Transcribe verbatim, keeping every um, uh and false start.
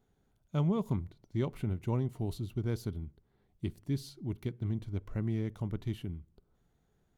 and welcomed the option of joining forces with Essendon if this would get them into the Premier competition.